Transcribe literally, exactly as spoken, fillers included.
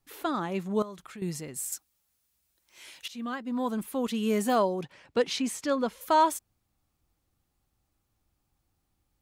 five world cruises. She might be more than forty years old, but she's still the fastest